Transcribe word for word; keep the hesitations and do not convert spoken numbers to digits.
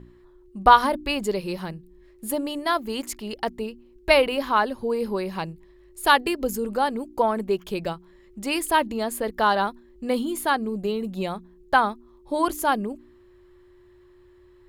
ਬਾਹਰ ਭੇਜ ਰਹੇ ਹਨ, ਜ਼ਮੀਨਾਂ ਵੇਚ ਕੇ ਅਤੇ ਭੈੜੇ ਹਾਲ ਹੋਏ ਹੋਏ ਹਨ। ਸਾਡੇ ਬਜ਼ੁਰਗਾਂ ਨੂੰ ਕੌਣ ਦੇਖੇਗਾ? ਜੇ ਸਾਡੀਆਂ ਸਰਕਾਰਾਂ ਨਹੀਂ ਸਾਨੂੰ ਦੇਣਗੀਆਂ ਤਾਂ ਹੋਰ ਸਾਨੂੰ